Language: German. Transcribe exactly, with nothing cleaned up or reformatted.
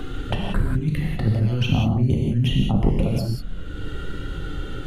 Der König der bayerischen Armee in München abot als